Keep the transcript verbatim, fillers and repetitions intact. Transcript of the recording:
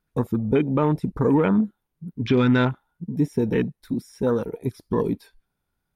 of a bug bounty program, Joanna decided to sell her exploit.